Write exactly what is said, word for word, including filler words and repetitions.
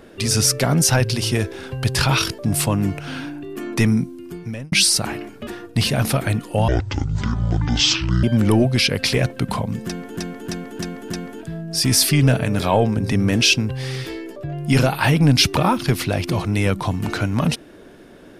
Dieses ganzheitliche Betrachten von dem Menschsein, nicht einfach ein Ort, an dem man das Leben logisch erklärt bekommt. Sie ist vielmehr ein Raum, in dem Menschen ihrer eigenen Sprache vielleicht auch näher kommen können. Manchmal